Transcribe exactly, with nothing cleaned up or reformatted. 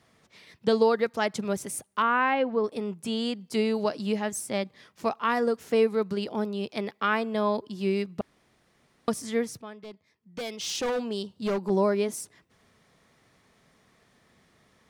The Lord replied to Moses, I will indeed do what you have said, for I look favorably on you, and I know you. But Moses responded, then show me your glorious